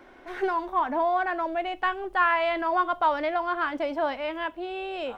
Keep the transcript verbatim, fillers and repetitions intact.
น้องขอโทษนะน้องไม่ได้ตั้งใจน้องวางกระเป๋าไว้ในโรงอาหารเฉยๆเองค่ะพี่